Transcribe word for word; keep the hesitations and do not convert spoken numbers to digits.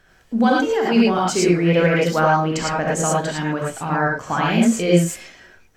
One thing that we want to reiterate as well, and we talk about this all the time with our clients, is